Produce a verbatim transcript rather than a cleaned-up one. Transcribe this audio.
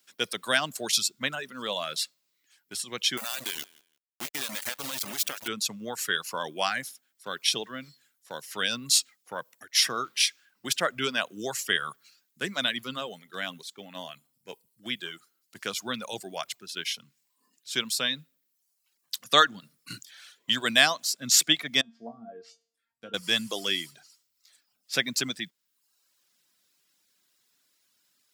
that the ground forces may not even realize. This is what you and I do. We get in the heavenlies and we start doing some warfare for our wife, for our children, for our friends, for our, our church. We start doing that warfare. They may not even know on the ground what's going on, but we do because we're in the overwatch position. See what I'm saying? Third one, you renounce and speak against lies that have been believed. Second Timothy